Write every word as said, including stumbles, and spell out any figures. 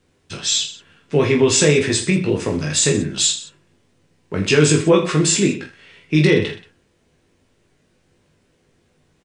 us, for he will save his people from their sins. When Joseph woke from sleep, he did